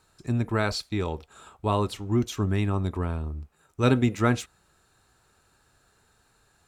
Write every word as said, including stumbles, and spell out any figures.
in the grass field while its roots remain on the ground. Let him be drenched